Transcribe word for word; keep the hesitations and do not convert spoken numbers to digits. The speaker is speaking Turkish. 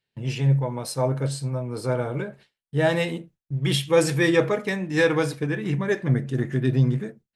hijyenik olmaz, sağlık açısından da zararlı. Yani bir vazifeyi yaparken diğer vazifeleri ihmal etmemek gerekiyor dediğin gibi.